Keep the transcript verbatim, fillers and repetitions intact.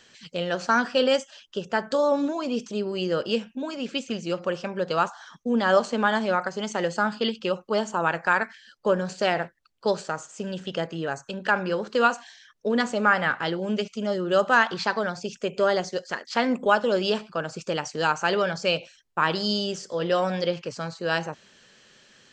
en Los Ángeles, que está todo muy distribuido y es muy difícil si vos, por ejemplo, te vas una o dos semanas de vacaciones a Los Ángeles, que vos puedas abarcar, conocer cosas significativas. En cambio, vos te vas una semana a algún destino de Europa y ya conociste toda la ciudad, o sea, ya en cuatro días que conociste la ciudad, salvo, no sé, París o Londres, que son ciudades